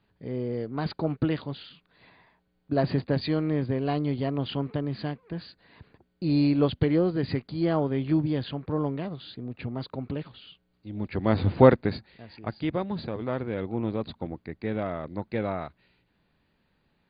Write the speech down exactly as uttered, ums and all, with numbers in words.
eh, más complejos, las estaciones del año ya no son tan exactas y los periodos de sequía o de lluvia son prolongados y mucho más complejos. Y mucho más fuertes. Aquí vamos a hablar de algunos datos como que queda no queda